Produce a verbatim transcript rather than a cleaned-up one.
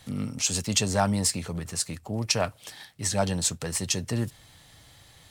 Što se tiče zamjenskih obiteljskih kuća, izgrađene su pedeset četiri.